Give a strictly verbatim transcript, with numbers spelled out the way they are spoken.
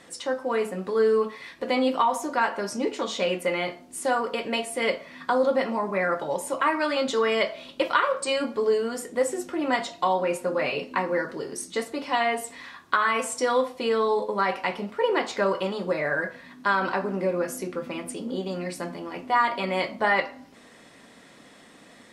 It's turquoise and blue, but then you've also got those neutral shades in it, so it makes it a little bit more wearable. So I really enjoy it. If I do blues, this is pretty much always the way I wear blues, just because I still feel like I can pretty much go anywhere. Um, I wouldn't go to a super fancy meeting or something like that in it, but